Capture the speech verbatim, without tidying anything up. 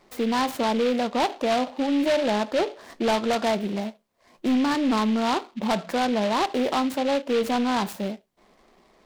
চীনা ছোৱালীৰ লগত তেওঁ সোণজে ল'ৰাটো লগ লগাই দিলে। ইমান নম্ৰ ভদ্ৰ ল'ৰা এই অঞ্চলৰ কেইজনৰ আছে?